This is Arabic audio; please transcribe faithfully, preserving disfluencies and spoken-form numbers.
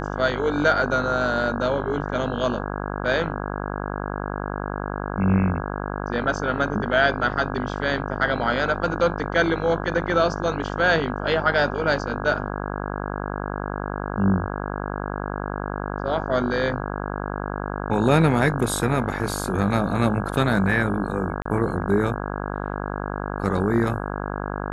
فيقول لا ده انا ده هو بيقول كلام غلط، فاهم؟ امم زي مثلا لما انت تبقى قاعد مع حد مش فاهم في حاجه معينه، فانت تقعد تتكلم وهو كده كده اصلا مش فاهم، في اي حاجه هتقولها هيصدقها. امم صح ولا ايه؟ والله انا معاك، بس انا بحس انا انا مقتنع ان هي الكرة الارضية كروية